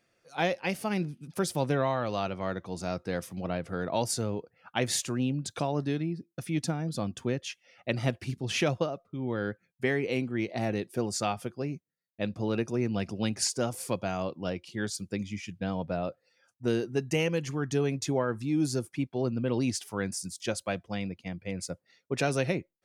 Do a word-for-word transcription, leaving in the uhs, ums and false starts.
I, I find, first of all, there are a lot of articles out there from what I've heard. Also, I've streamed Call of Duty a few times on Twitch and had people show up who were very angry at it philosophically and politically, and like link stuff about like, here's some things you should know about the the damage we're doing to our views of people in the Middle East, for instance, just by playing the campaign stuff, which I was like, hey,